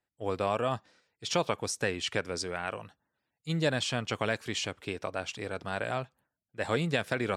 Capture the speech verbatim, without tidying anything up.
oldalra, és csatlakozz te is kedvező áron. Ingyenesen csak a legfrissebb két adást éred már el, de ha ingyen feliratkozol